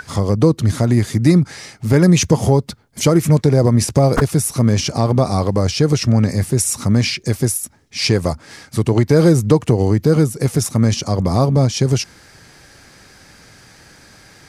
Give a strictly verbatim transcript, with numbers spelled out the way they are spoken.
חרדות, תמיכה ליחידים ולמשפחות. אפשר לפנות אליה במספר אפס חמש ארבע ארבע שבע שמונה אפס חמש אפס שבע. זאת אורית ארז, דוקטור אורית ארז, אפס חמש ארבע ארבע שבע